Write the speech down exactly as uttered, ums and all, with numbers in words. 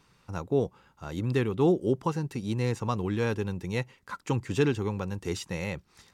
하고 임대료도 오 퍼센트 이내에서만 올려야 되는 등의 각종 규제를 적용받는 대신에